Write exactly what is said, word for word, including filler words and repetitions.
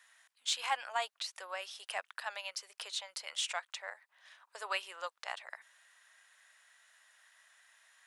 She hadn't liked the way he kept coming into the kitchen to instruct her, or the way he looked at her.